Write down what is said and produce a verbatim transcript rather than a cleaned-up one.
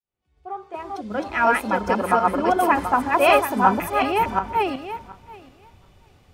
ព្រមទាំងជំរុញឲ្យសមាជិករបស់ខ្លួនសាងសង់ផ្ទះសម្រាប់គ្នា